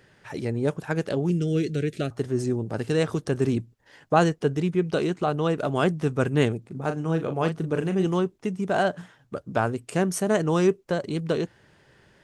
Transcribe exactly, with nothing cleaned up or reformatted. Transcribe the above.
يعني ياخد حاجه تقويه ان هو يقدر يطلع التلفزيون. بعد كده ياخد تدريب. بعد التدريب يبدا يطلع ان هو يبقى معد في برنامج. بعد ان هو يبقى معد في برنامج ان هو يبتدي بقى ب- بعد كام سنه ان هو يبدا يبدا